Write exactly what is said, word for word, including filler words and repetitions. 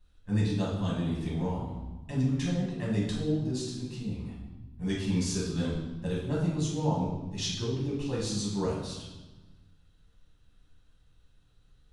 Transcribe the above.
And they did not find anything wrong. And they returned, and they told this to the king. And the king said to them that if nothing was wrong, they should go to their places of rest.